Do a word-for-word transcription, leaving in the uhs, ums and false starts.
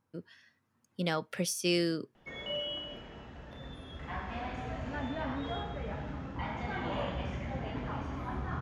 you know, pursue